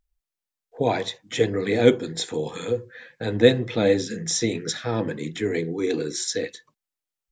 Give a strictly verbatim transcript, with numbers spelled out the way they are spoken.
White generally opens for her and then plays and sings harmony during Wheeler's set.